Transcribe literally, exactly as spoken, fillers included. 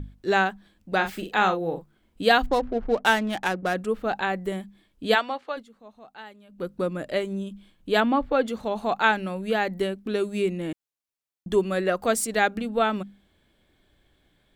le gbafi awɔ. Ya ƒe ƒoƒo anye agbaɖoƒe ade. Yame ƒe dzoxɔxɔ anye kpekpeme enyi. Yame ƒe dzoxɔxɔ anɔ wuiade kple wuiene. Dome le kɔsiɖa bliboa me.